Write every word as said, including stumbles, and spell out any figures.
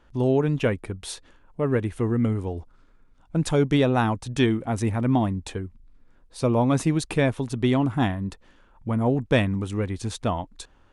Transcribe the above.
Lord and Jacobs were ready for removal, and Toby allowed to do as he had a mind to, so long as he was careful to be on hand when old Ben was ready to start.